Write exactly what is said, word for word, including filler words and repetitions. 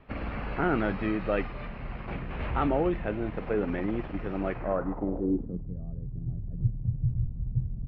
I don't know, dude, like, I'm always hesitant to play the minis because I'm like, oh, these things are going to be so chaotic.